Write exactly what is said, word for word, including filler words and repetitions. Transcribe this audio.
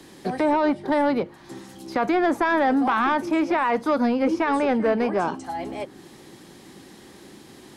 退后一退后一点。小店的商人把它切下来做成一个项链的那个。